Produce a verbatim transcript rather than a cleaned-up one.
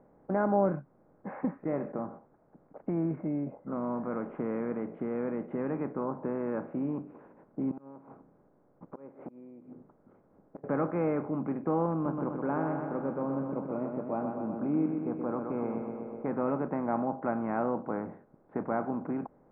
Un amor. ¿Cierto? Sí, sí. No, pero chévere, chévere, chévere que todo esté así. Y no, pues sí. Espero que cumplir todos nuestros planes, espero que todos nuestros planes se puedan cumplir, que espero que, que todo lo que tengamos planeado pues se pueda cumplir.